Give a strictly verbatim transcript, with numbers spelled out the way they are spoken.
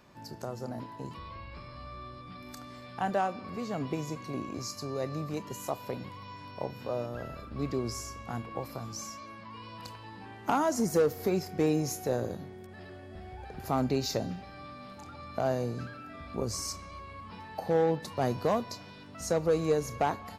two thousand eight. And our vision basically is to alleviate the suffering of uh, widows and orphans. Ours is a faith-based uh, foundation. I was called by God several years back